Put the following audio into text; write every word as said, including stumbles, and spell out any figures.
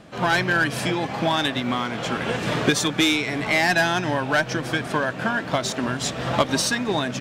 Primary fuel quantity monitoring. This will be an add-on or a retrofit for our current customers of the single engine.